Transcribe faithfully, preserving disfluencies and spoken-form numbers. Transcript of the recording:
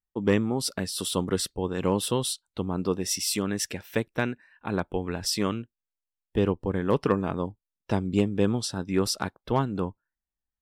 Vemos a estos hombres poderosos tomando decisiones que afectan a la población, pero por el otro lado, también vemos a Dios actuando